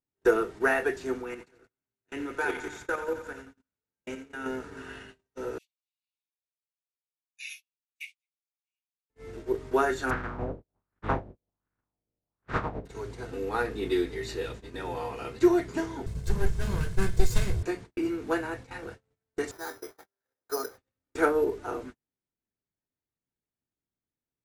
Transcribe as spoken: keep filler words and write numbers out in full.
the rabbits in winter, and about your stove and and uh, uh, was on. George, well, why didn't you do it yourself? You know all of it. George, no, George, no, it's not the same. That in when I tell it, that's not the same. So um.